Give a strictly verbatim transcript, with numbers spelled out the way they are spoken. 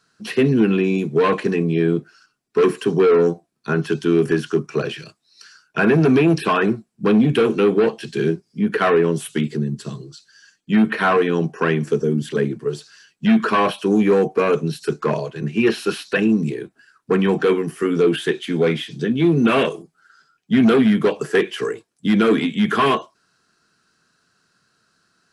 continually working in you, both to will and to do of his good pleasure. And in the meantime, when you don't know what to do, you carry on speaking in tongues. You carry on praying for those laborers. You cast all your burdens to God, and he has sustained you when you're going through those situations. And you know, you know you got the victory. You know, you can't